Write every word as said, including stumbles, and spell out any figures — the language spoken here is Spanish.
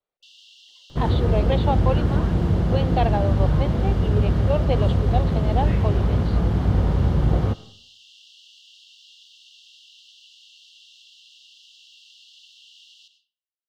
A su regreso a Colima, fue encargado docente y director del Hospital General Colimense.